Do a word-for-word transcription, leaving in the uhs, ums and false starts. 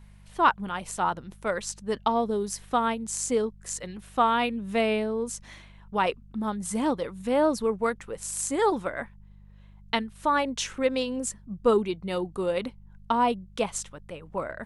Thought when I saw them first that all those fine silks and fine veils, why, Ma'amselle, their veils were worked with silver. And fine trimmings boded no good. I guessed what they were.